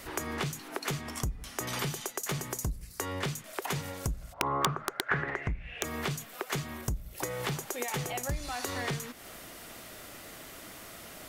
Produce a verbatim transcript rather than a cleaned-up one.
We got every mushroom.